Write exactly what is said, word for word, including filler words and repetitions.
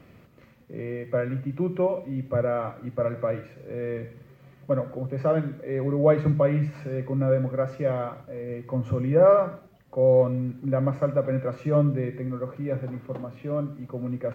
eh, para el instituto y para, y para el país. Eh, bueno, como ustedes saben, eh, Uruguay es un país eh, con una democracia eh, consolidada, con la más alta penetración de tecnologías de la información y comunicación